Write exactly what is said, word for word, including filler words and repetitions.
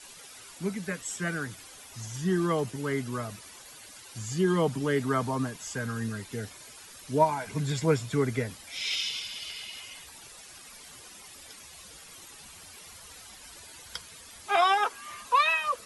Look at that centering. Zero blade rub. Zero blade rub on that centering right there. Why? We'll just listen to it again.